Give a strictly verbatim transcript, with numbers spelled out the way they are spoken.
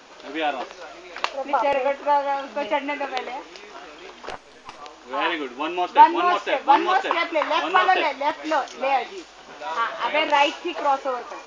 अभी आ रहा हूँ। चढ़ने दो पहले। Very good, one more step, one more step, one more step, left follow ले, लेफ्ट लो ले अभी। हाँ अबे राइट ही क्रॉस ओवर कर।